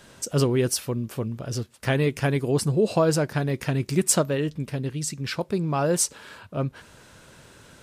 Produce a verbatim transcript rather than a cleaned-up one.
Also jetzt von, von, also keine, keine großen Hochhäuser, keine, keine Glitzerwelten, keine riesigen Shopping-Malls. Ähm,